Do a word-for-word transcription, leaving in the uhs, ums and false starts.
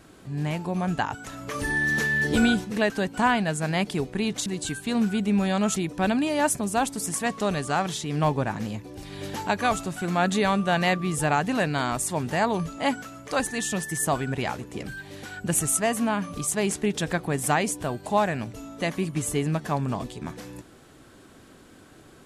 nego mandata. I mi, gle, to je tajna za neke u priči, gledajući film vidimo i ono što, pa nam nije jasno zašto se sve to ne završi i mnogo ranije. A kao što filmadžije onda ne bi zaradile na svom delu, e, to je sličnost i sa ovim realitijem. Da se sve zna i sve ispriča kako je zaista u korenu, tepih bi se izmakao mnogima.